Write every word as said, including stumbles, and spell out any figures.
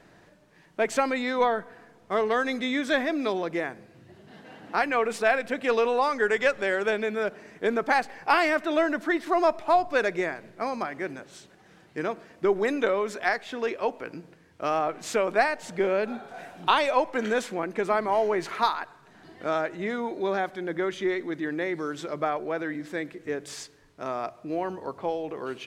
Like some of you are, are learning to use a hymnal again. I noticed that. It took you a little longer to get there than in the in the past. I have to learn to preach from a pulpit again. Oh, my goodness. You know, the windows actually open, uh, so that's good. I open this one because I'm always hot. Uh, you will have to negotiate with your neighbors about whether you think it's uh, warm or cold or it